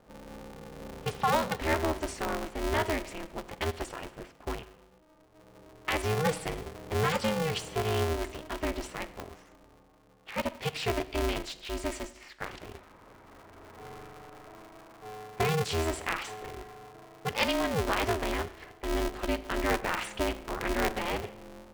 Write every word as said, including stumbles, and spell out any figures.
It follows the parable of the sower with another example to emphasize this point. As you listen, imagine you're sitting with the other disciples. Try to picture the image Jesus is describing. Then Jesus asks them, would anyone light a lamp and then put it under a basket or under a bed?